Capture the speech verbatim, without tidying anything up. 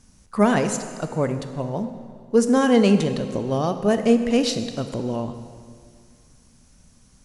Christ, according to Paul, was not an agent of the law, but a patient of the law.